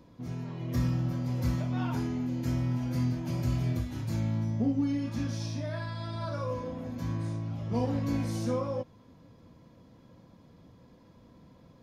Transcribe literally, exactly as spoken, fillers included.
We're just shadows, lonely souls.